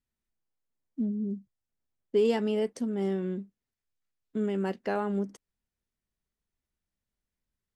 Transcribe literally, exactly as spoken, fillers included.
Ujú. Sí, a mí de esto me, me marcaba mucho.